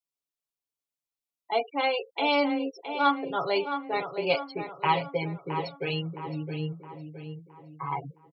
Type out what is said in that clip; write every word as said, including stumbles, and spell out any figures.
Okay, and last but not least, don't forget to add them to the screen using add.